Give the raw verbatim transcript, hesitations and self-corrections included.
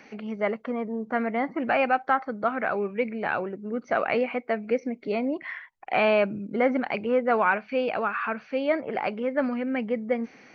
أجهزة. لكن التمرينات الباقية بقى بتاعة الظهر أو الرجل أو الجلوتس أو أي حتة في جسمك يعني، آه لازم أجهزة. وعارفية أو حرفيا الأجهزة مهمة جدا